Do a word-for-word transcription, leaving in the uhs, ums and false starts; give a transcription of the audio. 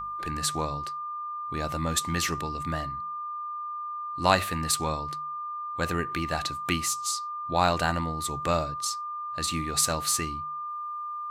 in this world, we are the most miserable of men. Life in this world, whether it be that of beasts, wild animals or birds, as you yourself see,